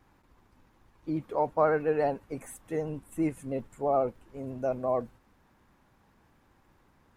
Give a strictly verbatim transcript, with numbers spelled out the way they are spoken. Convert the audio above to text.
It operated an extensive network in the north.